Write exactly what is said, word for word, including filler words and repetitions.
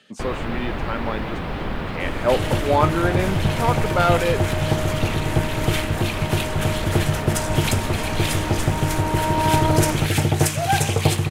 the social media timeline just can't help but wandering in to talk about it.